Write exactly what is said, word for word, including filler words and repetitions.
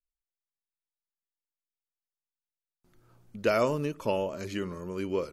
Dial a new call as you normally would.